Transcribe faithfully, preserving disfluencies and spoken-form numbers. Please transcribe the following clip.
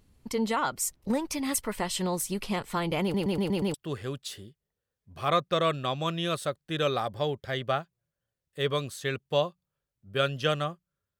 in jobs. LinkedIn has professionals you can't find anywhere. ତୁ ହେଉଛି ଭାରତର ନମନୀୟ ଶକ୍ତିର ଲାଭ ଉଠାଇବା ଏବଂ ଶିଳ୍ପ, ବ୍ୟଞ୍ଜନ